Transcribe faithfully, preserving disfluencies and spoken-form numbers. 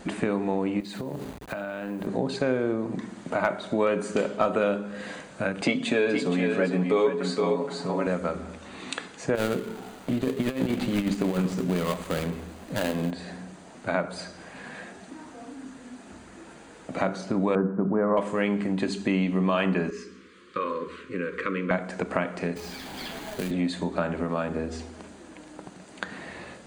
feel more useful, and also perhaps words that other uh, teachers, teachers or you've read in books, read in books or, or whatever. So you don't, you don't need to use the ones that we're offering, and perhaps perhaps the words that we're offering can just be reminders of, you know, coming back to the practice, those useful kind of reminders.